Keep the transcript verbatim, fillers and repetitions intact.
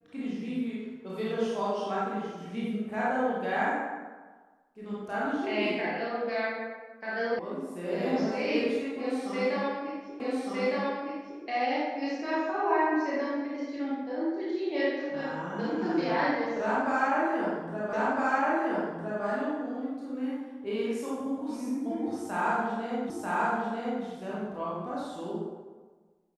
que eles vivem, eu vejo as fotos lá que eles vivem em cada lugar que não tá no É, gibi. cada lugar, cada lugar. Pois Eu é, não mas sei, eles têm eu não sei condições, da né? onde que, eu não sei Condições, da né? onde que é, isso que eu ia falar, eu não sei da onde que eles tiram tanto dinheiro, tanta, tanta Ah, viagem assim. trabalham, trabalham, trabalham muito, né? Eles são concursi- Uhum. concursados, né? Concursados, né? Eles fizeram prova e passou.